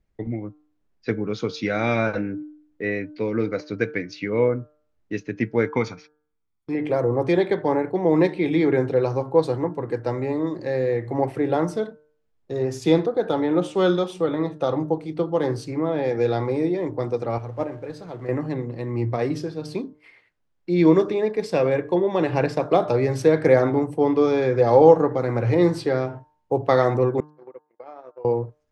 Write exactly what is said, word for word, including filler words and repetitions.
como seguro social, eh, todos los gastos de pensión y este tipo de cosas. Sí, claro, uno tiene que poner como un equilibrio entre las dos cosas, ¿no? Porque también eh, como freelancer, eh, siento que también los sueldos suelen estar un poquito por encima de, de la media en cuanto a trabajar para empresas, al menos en, en mi país es así. Y uno tiene que saber cómo manejar esa plata, bien sea creando un fondo de, de ahorro para emergencia o pagando algún seguro privado.